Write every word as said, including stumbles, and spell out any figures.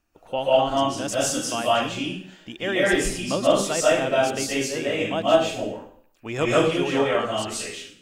Qualcomm's investments in five G, the areas he's most excited about in space today, and much more. We hope you enjoy our conversation.